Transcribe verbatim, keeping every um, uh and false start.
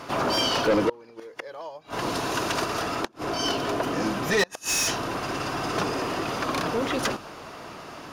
gonna go anywhere at all. And this, what would you say?